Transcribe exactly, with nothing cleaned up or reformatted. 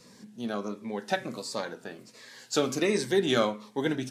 you know, the more technical side of things. So in today's video, we're going to be